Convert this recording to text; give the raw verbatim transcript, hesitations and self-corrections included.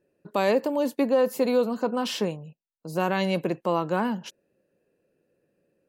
поэтому избегают серьезных отношений, заранее предполагая,